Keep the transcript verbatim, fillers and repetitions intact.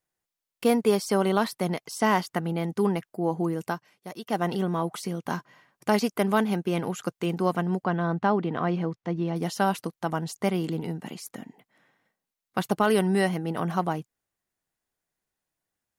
Kenties se oli lasten säästäminen tunnekuohuilta ja ikävän ilmauksilta, tai sitten vanhempien uskottiin tuovan mukanaan taudin aiheuttajia ja saastuttavan steriilin ympäristön. Vasta paljon myöhemmin on havaittu,